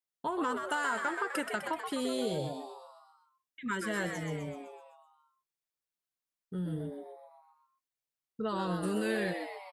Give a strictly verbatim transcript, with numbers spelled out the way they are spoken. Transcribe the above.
어, 맞다. 깜빡했다. 커피. 커피 마셔야지. 음. 그럼 눈을